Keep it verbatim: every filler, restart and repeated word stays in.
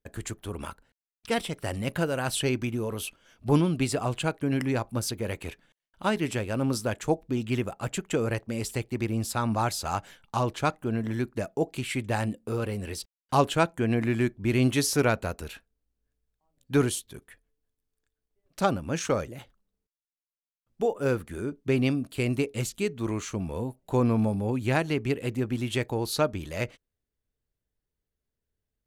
küçük durmak. Gerçekten ne kadar az şey biliyoruz. Bunun bizi alçak gönüllü yapması gerekir. Ayrıca yanımızda çok bilgili ve açıkça öğretmeye istekli bir insan varsa, alçak gönüllülükle o kişiden öğreniriz. Alçak gönüllülük birinci sıradadır. Dürüstlük. Tanımı şöyle. Bu övgü, benim kendi eski duruşumu, konumumu yerle bir edebilecek olsa bile,